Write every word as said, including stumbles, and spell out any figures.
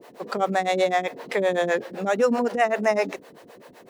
amelyek nagyon modernek